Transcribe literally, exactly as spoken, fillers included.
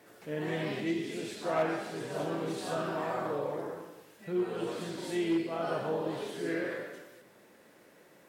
and in Jesus Christ, his only Son, our Lord, who was conceived by the Holy Spirit,